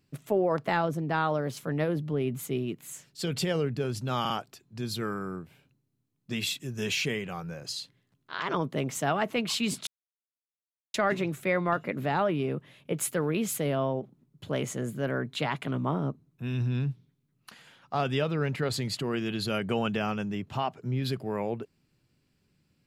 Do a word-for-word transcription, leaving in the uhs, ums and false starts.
four thousand dollars for nosebleed seats. So Taylor does not deserve the sh- the shade on this. I don't think so. I think she's ch- charging fair market value. It's the resale places that are jacking them up. Mm-hmm. Uh, the other interesting story that is uh, going down in the pop music world